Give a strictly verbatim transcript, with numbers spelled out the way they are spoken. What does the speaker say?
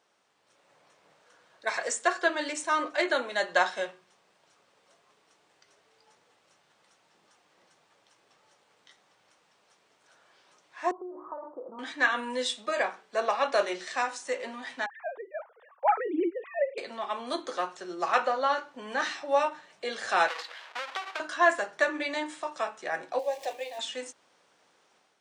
راح استخدم اللسان أيضا من الداخل. هذه الحركة إنه نحن عم نجبرها للعضلة الخافسة، إنه نحن إنه عم نضغط العضلات نحو الخارج. نطبق هذا التمرين فقط، يعني أول تمرين عشرين